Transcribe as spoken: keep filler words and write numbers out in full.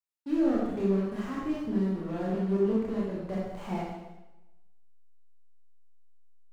You are to be one of the happiest men in the world, and you look like a death's head.